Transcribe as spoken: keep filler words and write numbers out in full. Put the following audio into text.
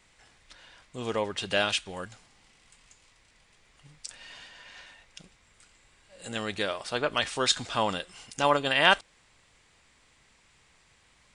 Move it over to dashboard. And there we go. So I've got my first component. Now what I'm going to add